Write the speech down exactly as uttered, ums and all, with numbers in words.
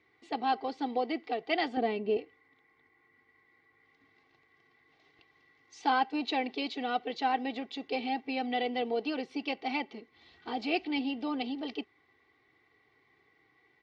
सभा को संबोधित करते नजर आएंगे। सातवें चरण के चुनाव प्रचार में जुट चुके हैं पीएम नरेंद्र मोदी और इसी के तहत आज एक नहीं, दो नहीं बल्कि